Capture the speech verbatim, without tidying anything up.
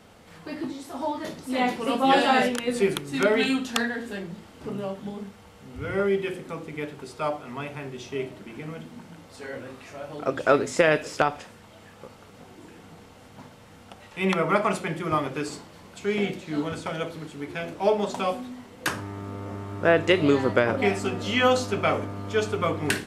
Wait, could you just hold it? Yeah, put it up. Yeah, yeah. See, it's See very the blue Turner thing. Put it up more. Very difficult to get it to stop, and my hand is shaking to begin with. Sarah, like, try holding okay, okay, Sarah, it's stopped. Anyway, we're not going to spend too long at this. Three, two, one, let's turn it up as much as we can. Almost stopped. Well, it did move about. Okay, so just about, just about moved.